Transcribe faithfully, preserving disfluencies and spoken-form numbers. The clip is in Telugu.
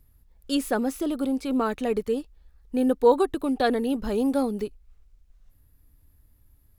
ఈ సమస్యల గురించి మాట్లాడితే నిన్ను పోగొట్టుకుంటానని భయంగా ఉంది.